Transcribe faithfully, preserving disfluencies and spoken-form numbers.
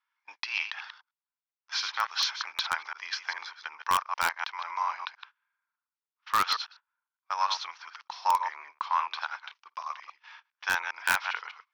Indeed, this is not the second time that these things have been brought back to my mind. First, I lost them through the clogging contact of the body. Then, after,